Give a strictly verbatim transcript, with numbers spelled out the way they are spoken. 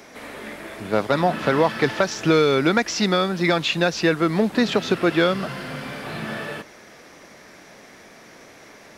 Il va vraiment falloir qu'elle fasse le, le maximum, Zigancina, si elle veut monter sur ce podium.